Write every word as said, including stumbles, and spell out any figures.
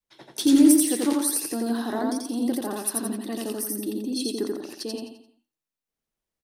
Тиймээс шудраг өрсөлдөөний хороонд тендерт оролцохоор материал өгсөн гэмтийн шийдвэр болжээ.